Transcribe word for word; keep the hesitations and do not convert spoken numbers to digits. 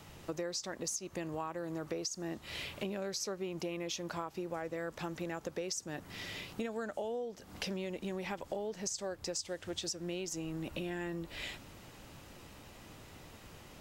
They're starting to seep in water in their basement, and you know they're serving Danish and coffee while they're pumping out the basement. You know, we're an old community. You know, we have old historic district, which is amazing, and